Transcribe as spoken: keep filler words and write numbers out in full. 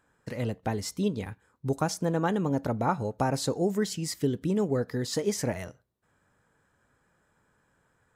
Israel at Palestina, bukas na naman ang mga trabaho para sa overseas Filipino workers sa Israel.